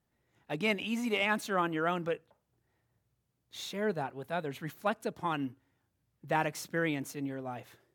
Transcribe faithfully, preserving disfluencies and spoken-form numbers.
Again, easy to answer on your own, but share that with others. Reflect upon that experience in your life.